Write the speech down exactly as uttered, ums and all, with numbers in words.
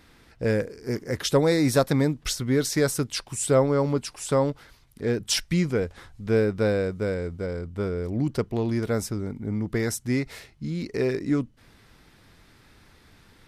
Uh, a questão é exatamente perceber se essa discussão é uma discussão uh, despida da, da, da, da, da luta pela liderança no P S D, e uh, eu